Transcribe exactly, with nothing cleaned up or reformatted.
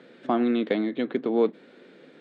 farming नहीं करेंगे, क्योंकि तो वो